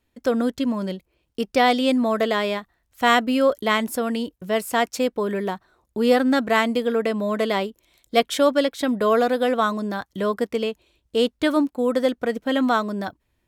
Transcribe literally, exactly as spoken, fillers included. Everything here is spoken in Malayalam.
തൊണ്ണൂറ്റിമൂന്നിൽ ഇറ്റാലിയൻ മോഡലായ ഫാബിയോ ലാൻസോണി വെർസാഛെ പോലുള്ള ഉയർന്ന ബ്രാൻഡുകളുടെ മോഡലായി ലക്ഷോപലക്ഷം ഡോളറുകൾ വാങ്ങുന്ന ലോകത്തിലെ ഏറ്റവും കൂടുതൽ പ്രതിഫലം വാങ്ങുന്ന